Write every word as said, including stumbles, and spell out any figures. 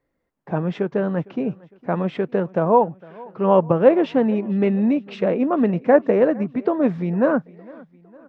כמה שיותר נקי, כמה שיותר טהור. כלומר, ברגע שאני מניק, שהאמא מניקה את הילד, היא פתאום מבינה